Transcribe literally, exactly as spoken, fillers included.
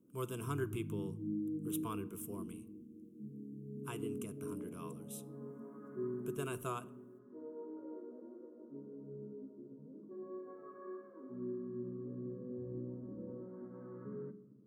More than one hundred people responded before me. I didn't get the one hundred dollars. But then I thought,